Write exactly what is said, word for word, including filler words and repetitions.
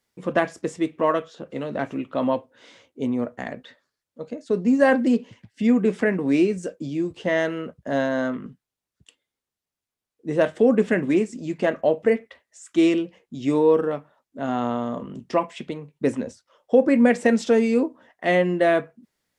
for that specific product, you know, that will come up in your ad. Okay, so these are the few different ways you can, um, these are four different ways you can operate, scale your um, drop shipping business. Hope it made sense to you. And uh,